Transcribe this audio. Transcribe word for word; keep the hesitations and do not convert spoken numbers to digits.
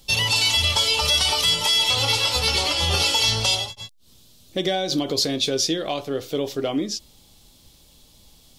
Hey guys, Michael Sanchez here, author of Fiddle for Dummies.